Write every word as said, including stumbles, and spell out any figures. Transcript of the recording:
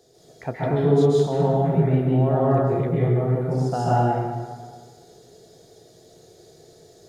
Cthulhu's tone may be more the theoretical side.